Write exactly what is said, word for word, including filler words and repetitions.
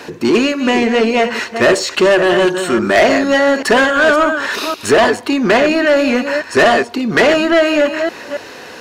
Di meleğe tezkeret meyvetel Zerti meyreye, zerti meyreye